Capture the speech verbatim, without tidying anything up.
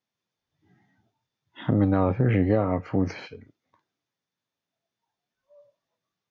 Ḥemmleɣ tuccga ɣef udfel.